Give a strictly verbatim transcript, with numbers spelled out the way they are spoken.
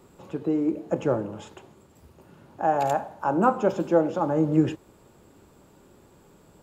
to be a journalist. Uh, and not just a journalist on a newspaper.